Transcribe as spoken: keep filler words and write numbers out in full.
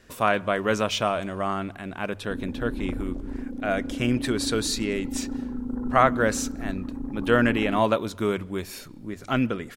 fired by Reza Shah in Iran and Ataturk in Turkey, who uh, came to associate progress and modernity and all that was good with, with unbelief.